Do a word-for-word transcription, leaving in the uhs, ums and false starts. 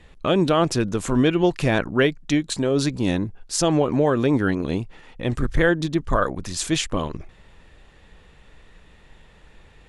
Undaunted, the formidable cat raked Duke's nose again, somewhat more lingeringly, and prepared to depart with his fishbone.